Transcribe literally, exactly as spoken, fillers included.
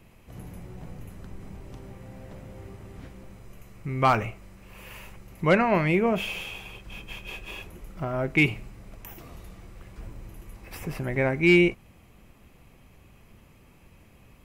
Vale. Bueno, amigos, aquí. Este se me queda aquí.